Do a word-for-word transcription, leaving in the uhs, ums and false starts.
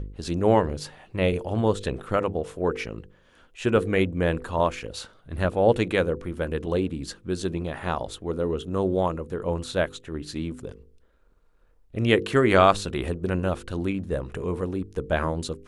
his enormous, nay, almost incredible fortune, should have made men cautious, and have altogether prevented ladies visiting a house where there was no one of their own sex to receive them. And yet curiosity had been enough to lead them to overleap the bounds of